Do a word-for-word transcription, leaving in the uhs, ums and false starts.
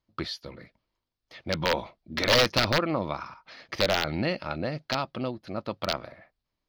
pistoli. Nebo Gréta Hornová, která ne a ne kápnout na to pravé.